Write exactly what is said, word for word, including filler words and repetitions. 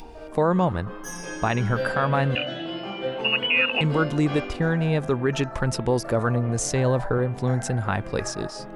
For a moment, finding her Carmine inwardly the tyranny of the rigid principles governing the sale of her influence in high places.